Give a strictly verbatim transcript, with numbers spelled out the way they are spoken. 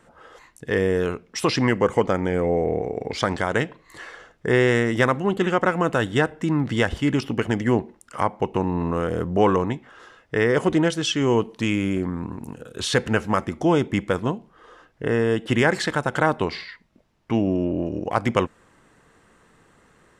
ε, στο σημείο που ερχόταν ο Σανκάρε. Ε, για να πούμε και λίγα πράγματα για την διαχείριση του παιχνιδιού από τον ε, Μπόλονι. Ε, έχω την αίσθηση ότι σε πνευματικό επίπεδο ε, κυριάρχησε κατά κράτος του αντίπαλου.